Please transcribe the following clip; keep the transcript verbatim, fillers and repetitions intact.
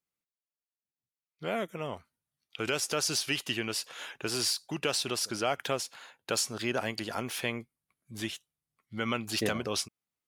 Ja, genau. Weil das, das ist wichtig und das, das ist gut, dass du das gesagt hast, dass eine Rede eigentlich anfängt, sich, wenn man sich ja. damit auseinandersetzt,